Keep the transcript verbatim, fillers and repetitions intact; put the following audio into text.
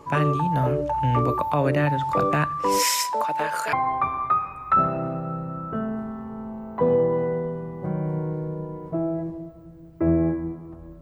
ba lý nó bộ có ở đây được có ta có ta khác